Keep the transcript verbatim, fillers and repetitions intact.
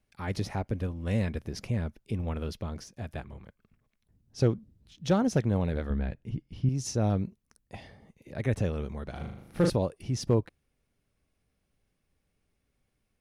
I just happened to land at this camp in one of those bunks at that moment. So John is like no one I've ever met. He, he's, um, I got to tell you a little bit more about him. First of all, he spoke